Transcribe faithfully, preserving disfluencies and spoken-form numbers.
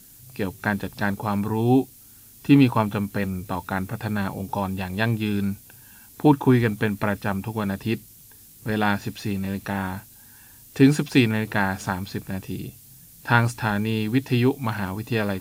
เกี่ยวกับการจัดการความรู้ที่มีความจำเป็นต่อการพัฒนาองค์กรอย่างยั่งยืนพูดคุยกันเป็นประจำทุกวันอาทิตย์เวลา สิบสี่นาฬิกา ถึง สิบสี่นาฬิกาสามสิบนาทีทางสถานีวิทยุมหาวิทยาลัย